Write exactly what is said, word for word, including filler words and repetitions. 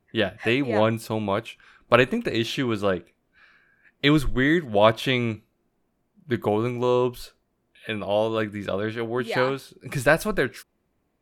Yeah, they yeah. won so much. But I think the issue was like, it was weird watching the Golden Globes and all like these other award yeah. shows, because that's what they're tr-